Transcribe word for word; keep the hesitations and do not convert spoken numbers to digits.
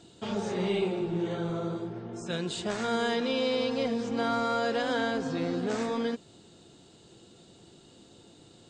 Sun shining is not as illuminating.